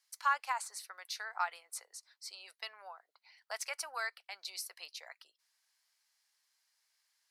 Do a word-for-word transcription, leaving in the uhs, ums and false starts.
This podcast is for mature audiences, so you've been warned. Let's get to work and juice the patriarchy.